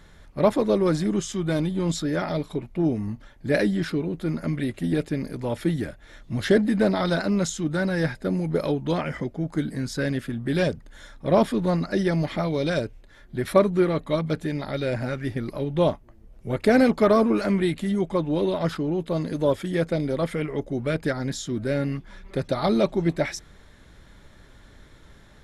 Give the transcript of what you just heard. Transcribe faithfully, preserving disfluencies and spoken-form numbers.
رفض الوزير السوداني انصياع الخرطوم لأي شروط أمريكية إضافية، مشددا على أن السودان يهتم بأوضاع حقوق الإنسان في البلاد، رافضا أي محاولات لفرض رقابة على هذه الأوضاع. وكان القرار الأمريكي قد وضع شروطا إضافية لرفع العقوبات عن السودان تتعلق بتحسين